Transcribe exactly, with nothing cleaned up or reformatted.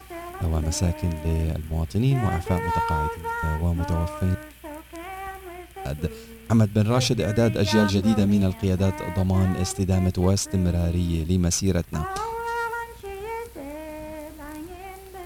ومساكن للمواطنين وإعفاء متقاعدين ومتوفين. محمد بن راشد: إعداد أجيال جديدة من القيادات، ضمان استدامة واستمرارية لمسيرتنا.